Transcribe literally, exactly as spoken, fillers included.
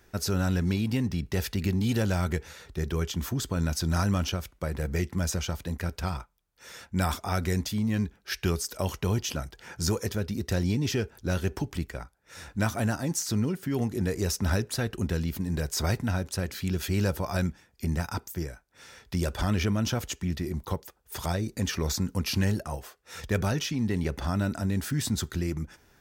Nationale Medien die deftige Niederlage der deutschen Fußballnationalmannschaft bei der Weltmeisterschaft in Katar. Nach Argentinien stürzt auch Deutschland, so etwa die italienische La Repubblica. Nach einer eins zu null Führung in der ersten Halbzeit unterliefen in der zweiten Halbzeit viele Fehler, vor allem in der Abwehr. Die japanische Mannschaft spielte im Kopf frei, entschlossen und schnell auf. Der Ball schien den Japanern an den Füßen zu kleben.